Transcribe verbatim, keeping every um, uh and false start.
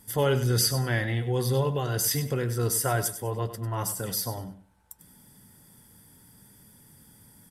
Foiled so many was all but a simple exercise for that master son.